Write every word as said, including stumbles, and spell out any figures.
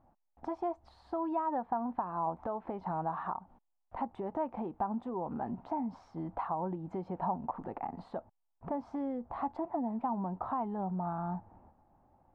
这些舒压的方法哦都非常的好，它绝对可以帮助我们暂时逃离这些痛苦的感受。但是它真的能让我们快乐吗？